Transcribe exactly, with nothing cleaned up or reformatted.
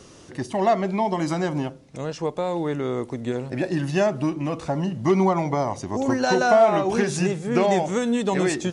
Question là, maintenant, dans les années à venir. Ouais, je vois pas où est le coup de gueule. Eh bien, il vient de notre ami Benoît Lombard. C'est votre copain, le président. Il est venu dans nos studios.